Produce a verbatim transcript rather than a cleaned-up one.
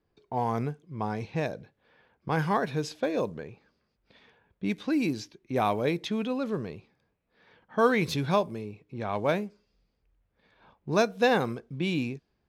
on my head. My heart has failed me. Be pleased, Yahweh, to deliver me. Hurry to help me, Yahweh. Let them be